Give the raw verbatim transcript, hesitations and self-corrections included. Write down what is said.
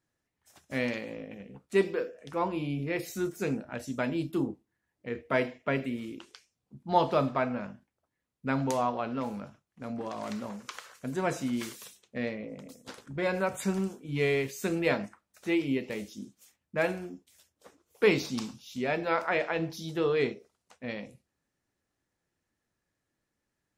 诶，这讲伊迄施政还是满意度，诶，摆摆伫末段班啦，人无法玩弄啦，人无法玩弄。反正嘛是诶，要安怎撑伊诶声量，这伊诶代志。咱百姓是安怎爱安居乐业，诶。